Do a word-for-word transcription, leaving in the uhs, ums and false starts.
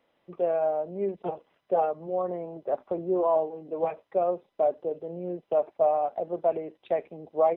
the news of the morning for you all in the West Coast, but uh, the news of uh, everybody is checking right